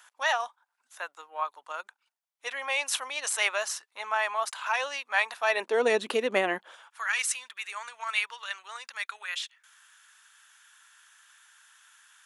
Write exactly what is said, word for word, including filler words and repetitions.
Well, said the Wogglebug, it remains for me to save us in my most highly magnified and thoroughly educated manner, for I seem to be the only one able and willing to make a wish.